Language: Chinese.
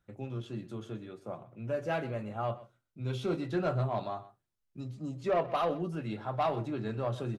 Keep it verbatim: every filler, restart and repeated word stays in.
工作室里做设计就算了，你在家里面你还要你的设计真的很好吗？你你就要把我屋子里还把我这个人都要设计